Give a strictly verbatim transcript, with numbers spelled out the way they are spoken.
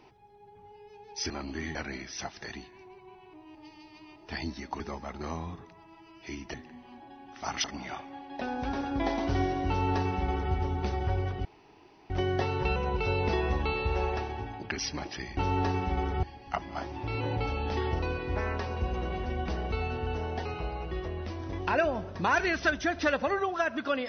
زمنده در صفدری، تهیه کردآوردار حیدر فرشانیان. قسمت اول. الو مرد حسابی، چرا تلفن رو اونقدر میکنی؟